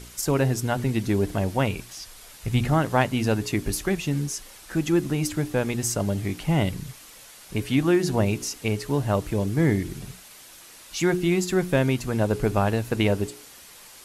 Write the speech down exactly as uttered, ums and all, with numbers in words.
Sorta has nothing to do with my weight. If you can't write these other two prescriptions, could you at least refer me to someone who can? If you lose weight, it will help your mood. She refused to refer me to another provider for the other